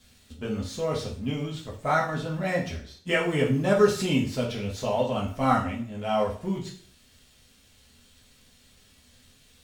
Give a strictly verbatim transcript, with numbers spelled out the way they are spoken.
has been the source of news for farmers and ranchers. Yet we have never seen such an assault on farming and our food